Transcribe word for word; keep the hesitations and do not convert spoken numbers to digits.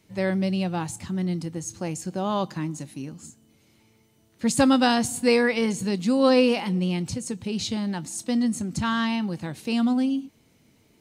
There are many of us coming into this place with all kinds of feels. For some of us, there is the joy and the anticipation of spending some time with our family.